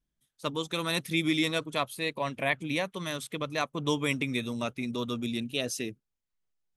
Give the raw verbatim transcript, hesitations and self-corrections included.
Suppose करो मैंने three billion का कुछ आपसे कॉन्ट्रैक्ट लिया, तो मैं उसके बदले आपको दो पेंटिंग दे दूंगा, तीन दो दो बिलियन की ऐसे।